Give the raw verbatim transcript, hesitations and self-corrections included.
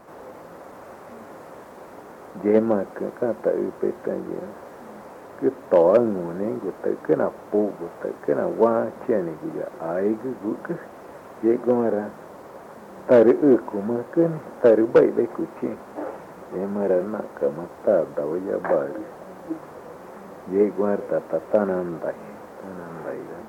dễ mà cái cái tự biết cái gì cứ tỏ nguồn nên của tự cái nào phụ của tự cái nào qua chuyện này bây giờ ai cứ cứ cứ dễ con ra ta rửa ư của mà cứ ta rửa bảy bảy của chi dễ mà ra nặng cả mà ta đâu giờ bờ dễ qua ta ta ta nan đại ta nan đại